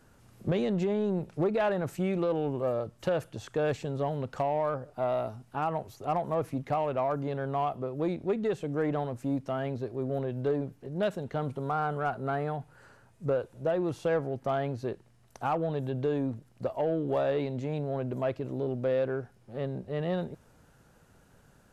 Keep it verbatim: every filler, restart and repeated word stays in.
Me and Gene, we got in a few little uh, tough discussions on the car. Uh, I don't, I don't know if you'd call it arguing or not, but we, we disagreed on a few things that we wanted to do. Nothing comes to mind right now, but there was several things that I wanted to do the old way, and Gene wanted to make it a little better. And, and in,